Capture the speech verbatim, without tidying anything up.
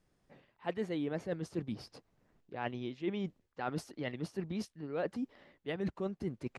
حد زي مثلا مستر بيست. يعني جيمي بتاع مستر يعني مستر بيست دلوقتي بيعمل كونتنت